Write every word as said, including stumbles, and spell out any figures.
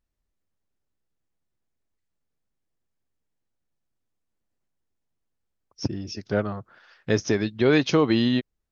Sí, sí, claro. Este, de- yo de hecho vi